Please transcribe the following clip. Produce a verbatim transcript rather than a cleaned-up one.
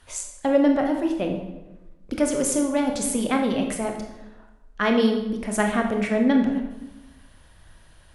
I remember everything, because it was so rare to see Annie except, I mean, because I happen to remember.